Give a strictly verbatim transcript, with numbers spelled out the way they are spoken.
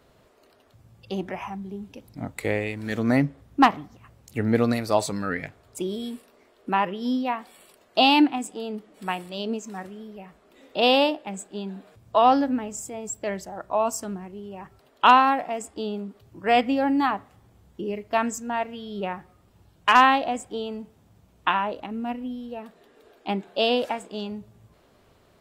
Abraham Lincoln. Okay, middle name? Maria. Your middle name is also Maria? Sí, Maria. M as in, my name is Maria. A as in, all of my sisters are also Maria. R as in, ready or not, here comes Maria. I as in, I am Maria. And A as in,